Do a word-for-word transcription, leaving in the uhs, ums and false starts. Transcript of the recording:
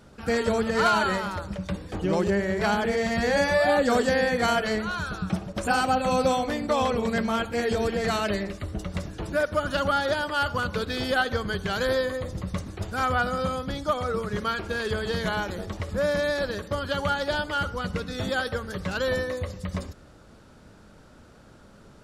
Yo llegaré, yo llegaré, yo llegaré. Sábado, domingo, lunes, martes, yo llegaré. De Ponce a Guayama, cuántos días yo me echaré. Sábado, domingo, lunes y martes, yo llegaré. Eh, de Ponce a Guayama, cuántos días yo me echaré.